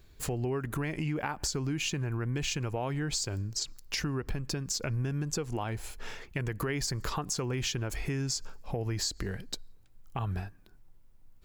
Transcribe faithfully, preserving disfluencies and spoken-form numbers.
For Lord, grant you absolution and remission of all your sins, true repentance, amendment of life, and the grace and consolation of his Holy Spirit. Amen.